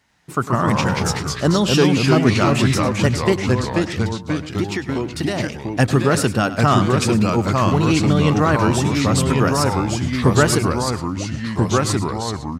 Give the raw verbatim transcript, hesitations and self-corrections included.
for car insurance, and they'll show you coverage options that fit that fit. Get your quote today at Progressive dot com to join the over twenty-eight million drivers who trust Progressive. Progressive. Progressive.